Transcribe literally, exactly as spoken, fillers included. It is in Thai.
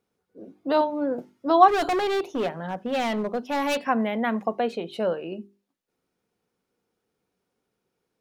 เบล เบลว่าเบลก็ไม่ได้เถียงนะคะพี่แอนเบลก็แค่ให้คำแนะนำเขาไปเฉยๆ